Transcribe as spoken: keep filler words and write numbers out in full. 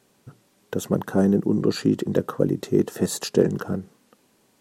dass man keinen Unterschied in der Qualität feststellen kann.